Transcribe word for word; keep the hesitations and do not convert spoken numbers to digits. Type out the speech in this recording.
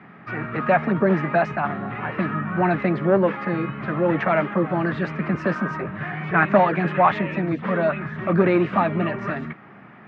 It, it definitely brings the best out of them. I think one of the things we'll look to, to really try to improve on is just the consistency. And I felt against Washington we put a, a good eighty-five minutes in.